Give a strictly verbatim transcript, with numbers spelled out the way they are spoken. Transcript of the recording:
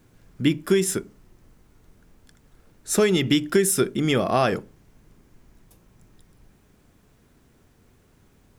びっくりす。そいにびっくりす意味はああよ。